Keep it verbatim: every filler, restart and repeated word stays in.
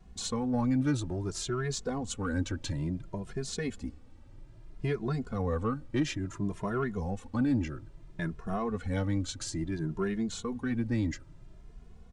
so long invisible that serious doubts were entertained of his safety. He at length, however, issued from the fiery gulf uninjured, and proud of having succeeded in braving so great a danger.